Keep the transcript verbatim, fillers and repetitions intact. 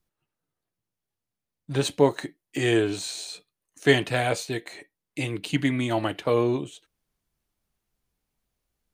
This book is fantastic in keeping me on my toes.